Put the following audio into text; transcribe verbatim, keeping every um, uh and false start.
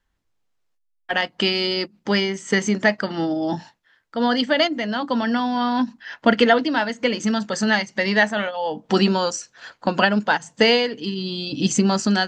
para que pues se sienta como, como diferente, ¿no? Como no, porque la última vez que le hicimos pues una despedida solo pudimos comprar un pastel y hicimos unas